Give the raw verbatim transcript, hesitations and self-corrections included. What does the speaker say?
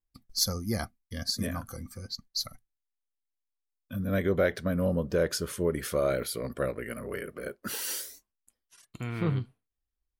So yeah, yeah. So you're yeah. not going first. Sorry. And then I go back to my normal dex of forty-five, so I'm probably going to wait a bit. Mm.